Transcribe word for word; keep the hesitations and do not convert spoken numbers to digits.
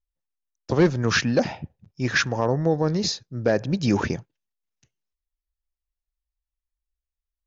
Ṭṭbib n ucelleḥ yekcem ɣer umuḍin-is mbeɛd mi d-yuki.